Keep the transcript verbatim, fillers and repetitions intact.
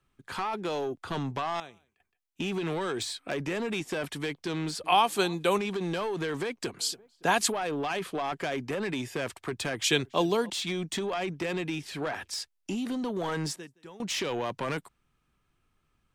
Chicago combined. Even worse, identity theft victims often don't even know they're victims. That's why LifeLock Identity Theft Protection alerts you to identity threats, even the ones that don't show up on a